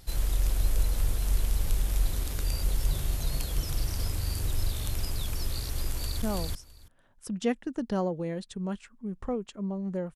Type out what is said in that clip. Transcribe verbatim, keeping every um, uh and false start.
Selves. Subjected the Delawares to much reproach among their